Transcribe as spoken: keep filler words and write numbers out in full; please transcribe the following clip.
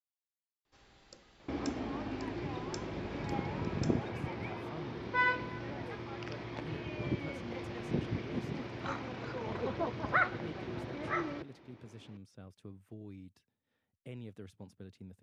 Politically position themselves to avoid any of the responsibility in the